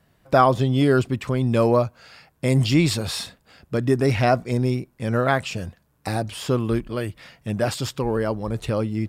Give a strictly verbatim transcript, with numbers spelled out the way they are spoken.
thousand years between Noah and Jesus. But did they have any interaction? Absolutely. And that's the story I want to tell you